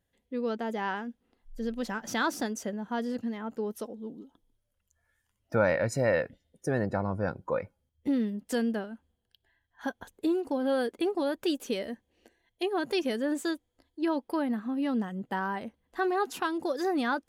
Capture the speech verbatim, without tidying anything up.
如果大家就是不想想要省钱的话，就是可能要多走路了。对，而且这边的交通费很贵。嗯，真的，英国的英国的地铁，英国的地铁真的是又贵然后又难搭哎。他们要穿过，就是你要